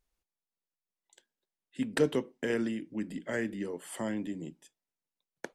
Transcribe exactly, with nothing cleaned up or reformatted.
He got up early with the idea of finding it.